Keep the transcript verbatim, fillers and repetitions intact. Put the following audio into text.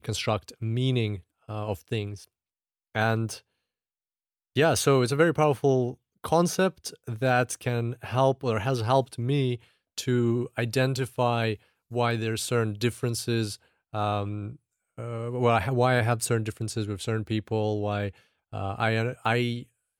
construct meaning uh, of things. And yeah, so it's a very powerful concept that can help or has helped me to identify why there's certain differences, um, uh, why, why I have certain differences with certain people, why uh, I, I